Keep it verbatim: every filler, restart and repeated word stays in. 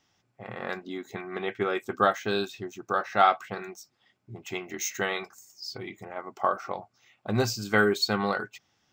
And you can manipulate the brushes. Here's your brush options. You can change your strength so you can have a partial. And this is very similar to